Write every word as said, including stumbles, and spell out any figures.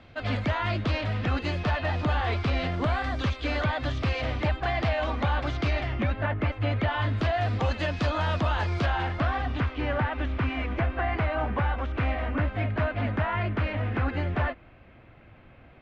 Зайки, люди ставят лайки, ладушки, ладушки, все были у бабушки, льются песни, танцы, будем целоваться. Ладушки, ладушки, где были у бабушки, мы в тиктоке зайки, люди ставят.